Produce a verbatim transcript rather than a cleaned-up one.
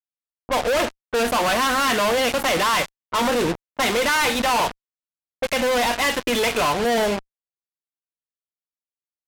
บอกโอ๊ยเกินสองร้อยห้าห้าน้องยังไงก็ใส่ได้เอามาถึงใส่ไม่ได้อีดอกไปกันเลยแอปแอดจะกินเล็กหรองง